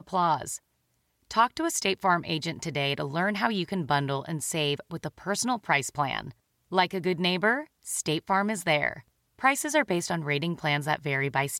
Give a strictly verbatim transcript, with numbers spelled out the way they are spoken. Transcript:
Applause. Talk to a State Farm agent today to learn how you can bundle and save with a personal price plan. Like a good neighbor, State Farm is there. Prices are based on rating plans that vary by state.